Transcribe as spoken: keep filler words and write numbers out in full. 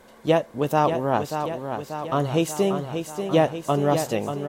yet without yet rest, without rest, unhasting, unhasting, yet unresting.